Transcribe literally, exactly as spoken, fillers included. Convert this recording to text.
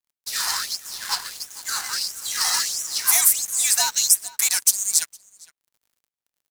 Use that, please.